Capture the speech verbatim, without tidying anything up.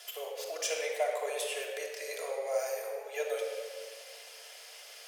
učenika koji će biti ovaj, u jednoj